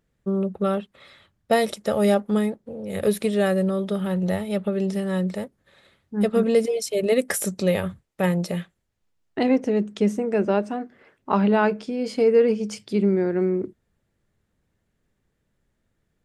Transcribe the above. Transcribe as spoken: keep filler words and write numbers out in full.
Zorunluluklar. Belki de o yapma yani özgür iraden olduğu halde, yapabileceğin halde Hı hı. yapabileceğin şeyleri kısıtlıyor bence. Evet, evet, kesinlikle. Zaten ahlaki şeylere hiç girmiyorum.